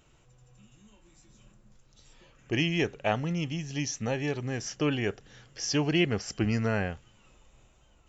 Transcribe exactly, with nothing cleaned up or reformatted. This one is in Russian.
привет, а мы не виделись наверное сто лет, все время вспоминаю.